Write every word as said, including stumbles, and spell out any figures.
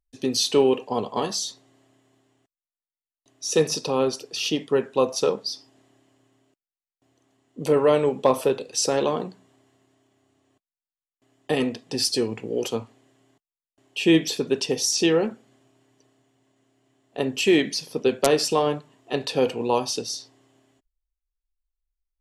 has been stored on ice, sensitized sheep red blood cells, veronal buffered saline, and distilled water. Tubes for the test sera, and tubes for the baseline and total lysis.